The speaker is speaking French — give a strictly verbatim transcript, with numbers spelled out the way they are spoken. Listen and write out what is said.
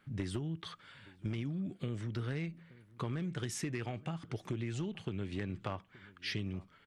des autres, mais où on voudrait quand même dresser des remparts pour que les autres ne viennent pas chez nous.